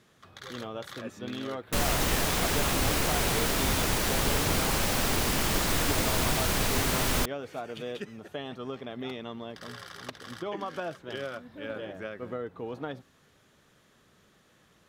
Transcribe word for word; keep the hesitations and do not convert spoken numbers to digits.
You know, that's the, that's the New, New York, York crowd. I've been on one side of it, on the other side of it, and the fans are looking at me, and I'm like, I'm, I'm doing my best, man. Yeah, yeah, yeah, exactly. But very cool. It's nice.